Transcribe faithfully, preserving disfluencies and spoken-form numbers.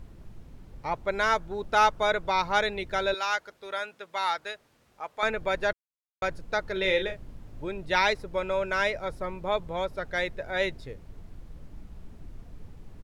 अपना बूता पर बाहर निकललाक तुरन्त बाद अपन बचतक लेल गुंजाइस बनओनाइ असम्भव भऽ सकैत अछि।